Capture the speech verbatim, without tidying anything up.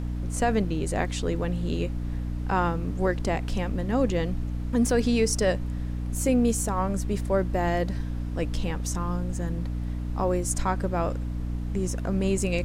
seventies actually, when he um, worked at Camp Manojan. And so he used to sing me songs before bed, like camp songs, and always talk about these amazing